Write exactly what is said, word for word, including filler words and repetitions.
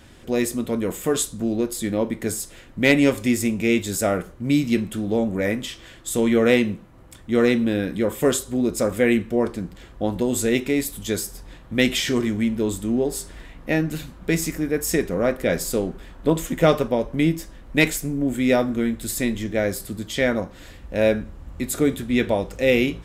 placement on your first bullets, you know, because many of these engages are medium to long range, so your aim your aim uh, your first bullets are very important on those A Ks to just make sure you win those duels. And basically that's it. All right, guys, so don't freak out about meat. Next movie I'm going to send you guys to the channel, um, it's going to be about A,